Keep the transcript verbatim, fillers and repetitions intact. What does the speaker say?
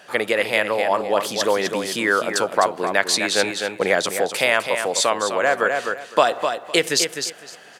going to get a handle on what he's going to be here until probably next season when he has a full camp, a full summer, whatever. But if this